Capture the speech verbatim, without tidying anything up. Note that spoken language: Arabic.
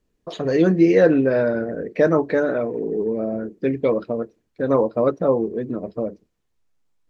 تقريبا دي هي ال- كان وكان وتلك وأخواتها، كان وأخواتها وابن أخواتها.